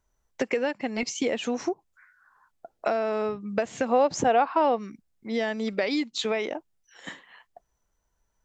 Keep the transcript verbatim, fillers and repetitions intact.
كده كان نفسي اشوفه. أه بس هو بصراحة يعني بعيد شوية.